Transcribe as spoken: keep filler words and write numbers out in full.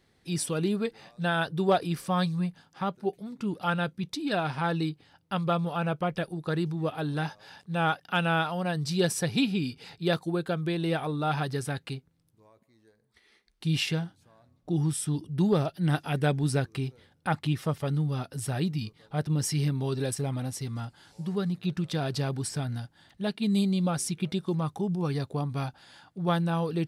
iswaliwe na dua ifanywe, hapo mtu anapitia hali ambamo anapata ukaribu wa Allah na anaona njia sahihi ya kuweka mbele ya Allah haja zake. Kisha kuhusu dua na adabu zake akifafanua zaidi, hata Masihi Maud alayhi salam anasema dua ni kitu cha ajabu sana, lakini ni masikitiko makubwa ya kwamba wanaoleta